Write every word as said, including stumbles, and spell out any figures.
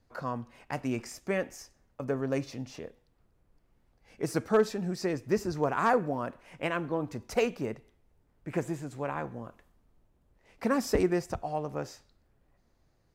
come at the expense of the relationship. It's the person who says, this is what I want, and I'm going to take it because this is what I want. Can I say this to all of us?